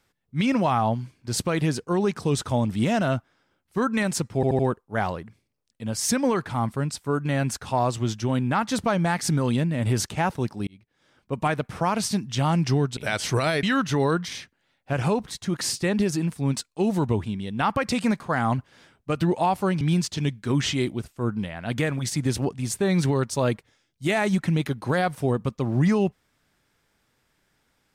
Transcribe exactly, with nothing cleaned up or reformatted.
Meanwhile, despite his early close call in Vienna, Ferdinand's support rallied. In a similar conference, Ferdinand's cause was joined not just by Maximilian and his Catholic League, but by the Protestant John George. That's right. Dear George had hoped to extend his influence over Bohemia, not by taking the crown, but through offering means to negotiate with Ferdinand. Again, we see this these things where it's like, yeah, you can make a grab for it, but the real